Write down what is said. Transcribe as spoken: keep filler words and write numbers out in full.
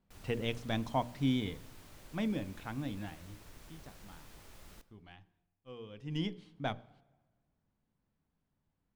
เท็ดเอ็กซ์ Bangkok ที่ไม่เหมือนครั้งไหนๆที่จัดมาถูกไหมเออทีนี้แบบ